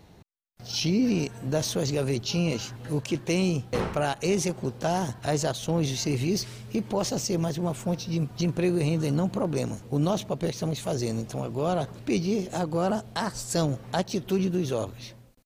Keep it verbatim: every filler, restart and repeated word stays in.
Tire das suas gavetinhas o que tem para executar as ações e os serviços e possa ser mais uma fonte de, de emprego e renda e não problema. O nosso papel que estamos fazendo. Então agora, pedir agora a ação, a atitude dos órgãos.